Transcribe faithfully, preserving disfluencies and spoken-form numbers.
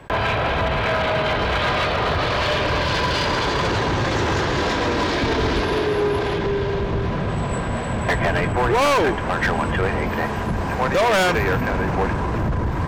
Whoa! Departure one two eight, eight. Go around.